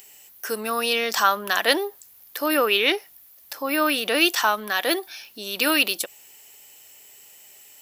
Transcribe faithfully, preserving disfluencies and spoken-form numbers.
금요일 다음 날은 토요일, 토요일의 다음 날은 일요일이죠.